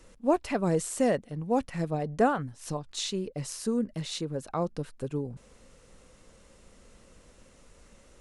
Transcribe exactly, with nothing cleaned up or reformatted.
"What have I said and what have I done?" thought she as soon as she was out of the room.